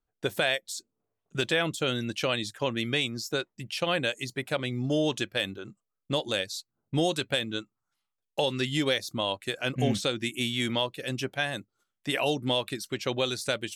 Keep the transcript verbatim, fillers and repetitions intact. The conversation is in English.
the fact the downturn in the Chinese economy means that China is becoming more dependent, not less, more dependent on the U S market and mm. also the E U market and Japan, the old markets which are well established